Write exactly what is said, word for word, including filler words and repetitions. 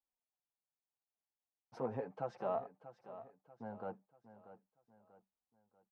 そうね、確か、なんか、